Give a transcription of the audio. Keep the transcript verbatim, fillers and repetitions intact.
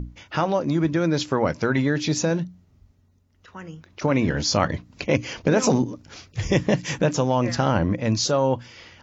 How long? You've been doing this for what, thirty years, you said? twenty. twenty years, sorry. Okay. But that's no. a that's a long yeah. time. And so